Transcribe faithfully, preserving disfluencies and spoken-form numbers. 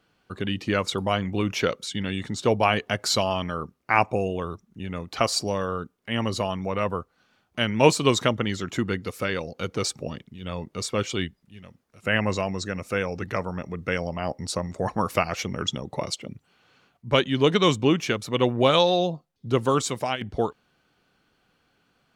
market E T Fs are buying blue chips. You know, you can still buy Exxon or Apple or, you know, Tesla or Amazon, whatever. And most of those companies are too big to fail at this point, you know, especially, you know, if Amazon was going to fail, the government would bail them out in some form or fashion. There's no question. But you look at those blue chips, but a well-diversified port